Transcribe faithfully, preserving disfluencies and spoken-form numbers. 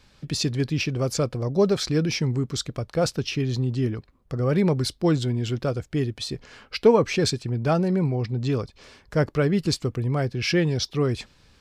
две тысячи двадцатого года в следующем выпуске подкаста через неделю. Поговорим об использовании результатов переписи. Что вообще с этими данными можно делать? Как правительство принимает решение строить